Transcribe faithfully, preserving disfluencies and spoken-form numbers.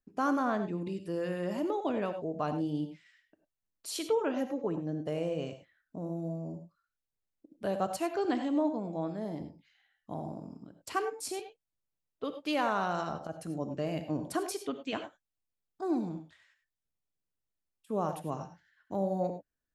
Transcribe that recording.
간단한 요리들 해 먹으려고 많이 시도를 해보고 있는데, 어, 내가 최근에 해 먹은 거는, 어, 참치 또띠아 같은 건데, 어, 참치 또띠아? 응, 좋아, 좋아. 어,